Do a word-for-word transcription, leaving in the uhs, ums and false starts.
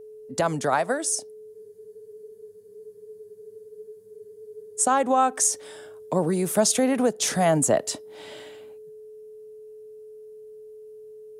Dumb drivers? Sidewalks? Or were you frustrated with transit?